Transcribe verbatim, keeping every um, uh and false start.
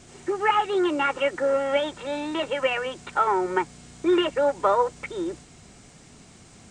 Writing another great literary tome, Little Bo Peep.